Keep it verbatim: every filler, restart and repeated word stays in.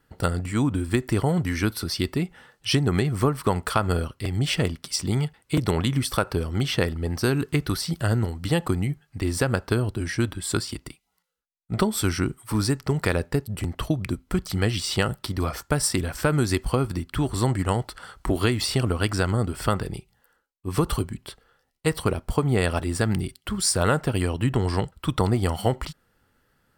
Un duo de vétérans du jeu de société, j'ai nommé Wolfgang Kramer et Michael Kissling, et dont l'illustrateur Michael Menzel est aussi un nom bien connu des amateurs de jeux de société. Dans ce jeu, vous êtes donc à la tête d'une troupe de petits magiciens qui doivent passer la fameuse épreuve des tours ambulantes pour réussir leur examen de fin d'année. Votre but, être la première à les amener tous à l'intérieur du donjon tout en ayant rempli